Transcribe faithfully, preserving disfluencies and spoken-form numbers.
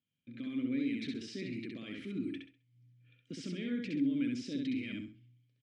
had gone away into the city to buy food. The Samaritan woman said to him,